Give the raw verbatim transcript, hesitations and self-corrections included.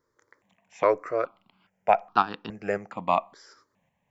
Sauerkraut, Pad Thai, and Lamb Kebabs.